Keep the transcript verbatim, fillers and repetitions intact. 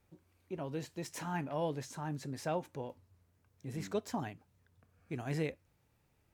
you know, there's this time, oh, this time to myself, but is this good time? You know, is it